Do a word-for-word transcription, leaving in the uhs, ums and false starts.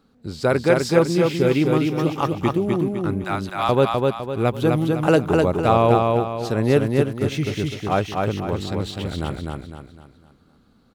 زرگر صٲبنہِ شٲعری منٛز چھُ اکھ بدون انداز آوت لفظن ہُنٛد الگ ورتاو سرنیر تہٕ کشش عاشقن وسنس چھِ انان۔